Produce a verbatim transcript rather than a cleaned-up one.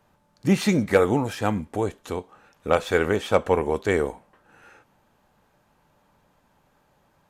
Dicen que algunos se han puesto la cerveza por goteo.